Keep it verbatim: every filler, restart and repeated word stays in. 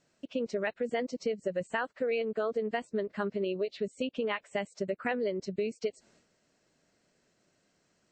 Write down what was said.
Speaking to representatives of a South Korean gold investment company which was seeking access to the Kremlin to boost its